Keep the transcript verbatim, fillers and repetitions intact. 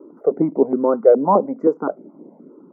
for people who might go, might be just that